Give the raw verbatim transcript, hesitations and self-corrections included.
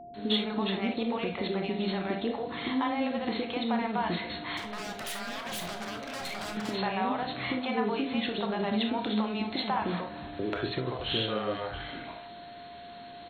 Συνεχώς ενεργοί πολίτες περιοχής Αμερικικού ανέλαβαν δραστικές παρεμβάσεις της Αλαώρας για να βοηθήσουν στον καθαρισμό του στομείου της Τάρτου. Δυστυχώς